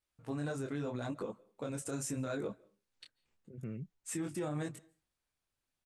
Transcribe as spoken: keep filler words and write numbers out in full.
Ponerlas de ruido blanco cuando estás haciendo algo. Ujú. Sí, últimamente.